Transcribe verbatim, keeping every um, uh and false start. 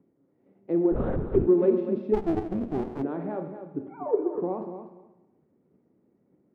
And when I'm in relationship with people and I have the cross